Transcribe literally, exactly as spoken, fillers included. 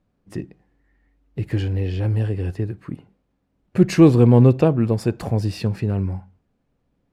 et que je n'ai jamais regretté depuis. Peu de choses vraiment notables dans cette transition finalement.